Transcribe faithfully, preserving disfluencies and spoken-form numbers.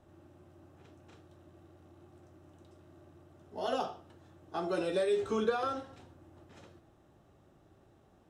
Voila! I'm going to let it cool down.